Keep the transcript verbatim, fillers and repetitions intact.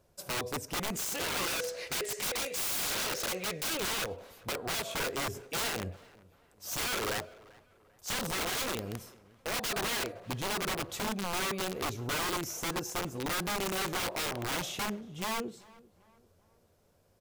folks, it's getting serious. It's getting serious, and you do know that Russia is in Syria. So is the Iranians. Oh, by the way, did you know that over two million Israeli citizens living in Israel are Russian Jews?